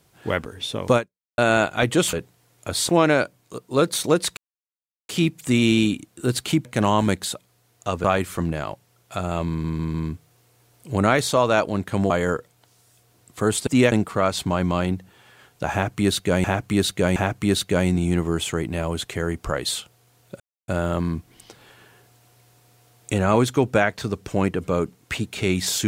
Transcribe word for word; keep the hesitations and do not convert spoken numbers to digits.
Weber. So, but uh, I just I want to let's let's keep the let's keep economics aside from now. Um, when I saw that one come wire, first the thing crossed my mind. The happiest guy, happiest guy, happiest guy in the universe right now is Carey Price. Um, and I always go back to the point about P K